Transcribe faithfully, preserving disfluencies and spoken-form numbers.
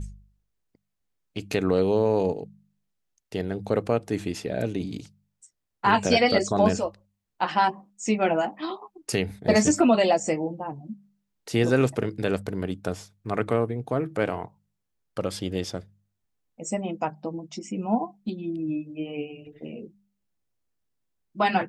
y que luego tiene un cuerpo artificial y Ah, sí, era el interactúa con él. esposo. Ajá, sí, ¿verdad? Sí, Pero ese es ese. como de la segunda, ¿no? Sí, es de los prim- de las primeritas. No recuerdo bien cuál, pero, pero sí de esa. Ese me impactó muchísimo y eh, bueno,